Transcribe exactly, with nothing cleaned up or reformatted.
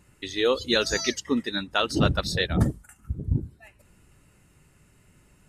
divisió i els equips continentals la tercera.